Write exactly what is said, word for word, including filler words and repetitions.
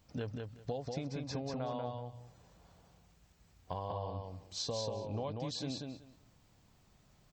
They're, they're both, both teams are two and oh. Um, so, so Northeastern, Northeastern